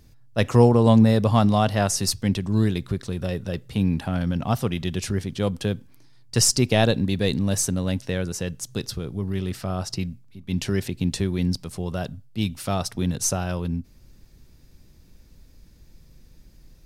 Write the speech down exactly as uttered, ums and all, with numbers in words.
They crawled along there behind Lighthouse, who sprinted really quickly. They they pinged home, and I thought he did a terrific job to to stick at it and be beaten less than a length there. As I said, splits were, were really fast. He'd, he'd been terrific in two wins before that. Big, fast win at Sale in